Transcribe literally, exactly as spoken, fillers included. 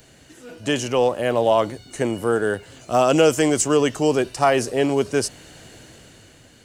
digital analog converter. Uh, another thing that's really cool that ties in with this